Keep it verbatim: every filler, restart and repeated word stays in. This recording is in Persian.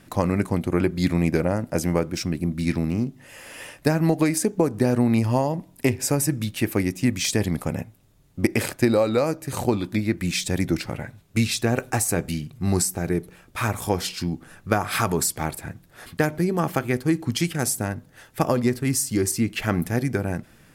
کانون کنترل بیرونی دارن، از این بعد بهشون بگیم بیرونی، در مقایسه با درونی ها احساس بیکفایتی بیشتری میکنن، به اختلالات خلقی بیشتری دچارن، بیشتر عصبی، مضطرب، پرخاشجو و حواس پرتن، در پی موفقیت‌های کوچیک هستن، فعالیت‌های سیاسی کمتری دارن